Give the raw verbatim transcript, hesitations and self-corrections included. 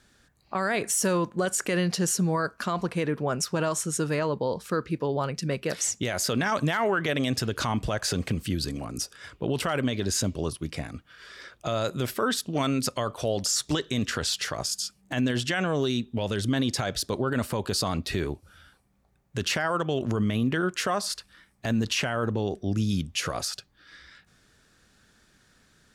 All right, so let's get into some more complicated ones. What else is available for people wanting to make GIFs? Yeah, so now now we're getting into the complex and confusing ones, but we'll try to make it as simple as we can. Uh, the first ones are called split interest trusts. And there's generally, well, there's many types, but we're going to focus on two. The charitable remainder trust and the charitable lead trust.